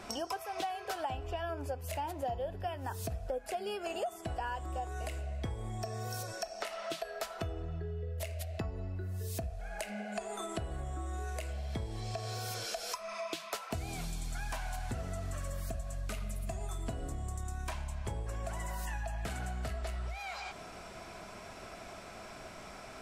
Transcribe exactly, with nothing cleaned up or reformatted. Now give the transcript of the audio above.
Video पसंद आए तो लाइक शेयर और सब्सक्राइब जरूर करना। तो चलिए वीडियो स्टार्ट करते हैं।